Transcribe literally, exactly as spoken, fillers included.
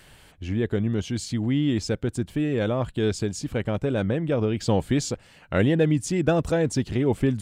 Julie a connu M. Sioui et sa petite-fille alors que celle-ci fréquentait la même garderie que son fils. Un lien d'amitié et d'entraide s'est créé au fil du